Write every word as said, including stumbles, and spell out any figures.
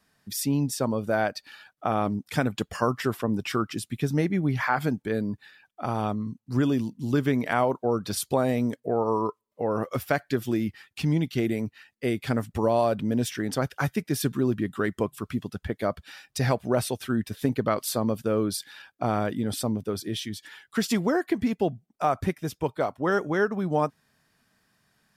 we've seen some of that um, kind of departure from the church is because maybe we haven't been um, really living out or displaying or or effectively communicating a kind of broad ministry. And so I, th- I think this would really be a great book for people to pick up, to help wrestle through, to think about some of those, uh, you know, some of those issues. Christy, where can people uh, pick this book up? Where where do we want